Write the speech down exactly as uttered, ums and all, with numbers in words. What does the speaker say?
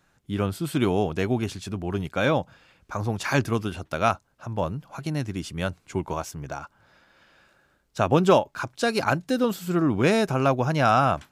이런 수수료 내고 계실지도 모르니까요. 방송 잘 들어두셨다가 한번 확인해 드리시면 좋을 것 같습니다. 자, 먼저 갑자기 안 떼던 수수료를 왜 달라고 하냐?